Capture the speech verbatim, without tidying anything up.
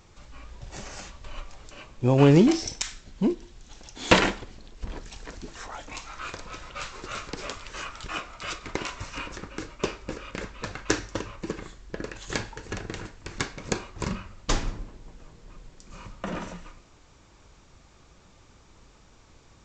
You want one of these? Hmm?